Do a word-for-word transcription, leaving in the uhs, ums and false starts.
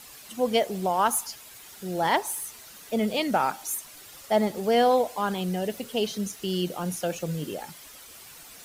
will get lost less in an inbox than it will on a notifications feed on social media.